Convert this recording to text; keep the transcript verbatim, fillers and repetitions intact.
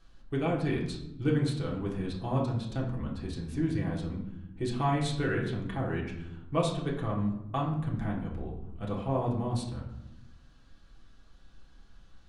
Without it, Livingstone, with his ardent temperament, his enthusiasm, his high spirit and courage, must have become uncompanionable and a hard master.